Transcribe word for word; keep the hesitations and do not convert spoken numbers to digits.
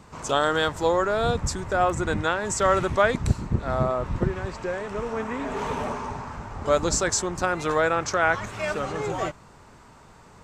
It's Ironman Florida, two thousand nine, started the bike. Uh, pretty nice day, a little windy, but it looks like swim times are right on track. So